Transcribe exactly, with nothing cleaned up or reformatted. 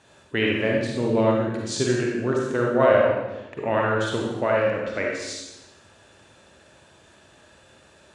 Great events no longer considered it worth their while to honor so quiet a place.